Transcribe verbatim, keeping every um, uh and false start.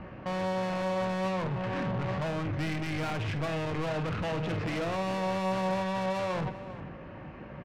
بخوان زینی اشوار را به خاک سیاه